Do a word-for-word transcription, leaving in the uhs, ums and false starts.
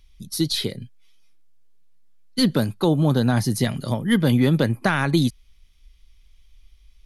之前，日本购莫德纳是这样的哦，日本原本大力